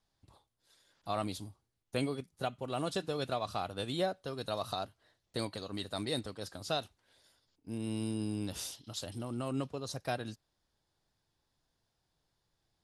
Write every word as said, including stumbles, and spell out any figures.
ahora mismo. Tengo que tra- por la noche tengo que trabajar, de día tengo que trabajar, tengo que dormir también, tengo que descansar. Mm, no sé, no, no, no puedo sacar el...